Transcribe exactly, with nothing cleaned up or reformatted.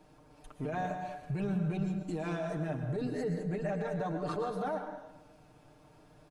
بال بال يا إمام بالأداء ده والإخلاص ده